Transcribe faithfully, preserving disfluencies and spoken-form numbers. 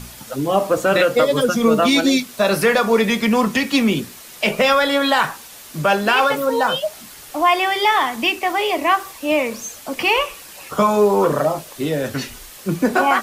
زما په سر د تاسو شروع کیږي تر زړه پورې دي کې نور ټکی می اے ولی الله بلا ولی الله ولی الله دې ته وایي رف هیرز اوکے او رف هیر